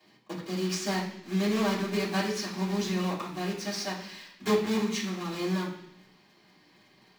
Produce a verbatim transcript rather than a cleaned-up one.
o kterých se v minulé době velice hovořilo a velice se doporučovaly na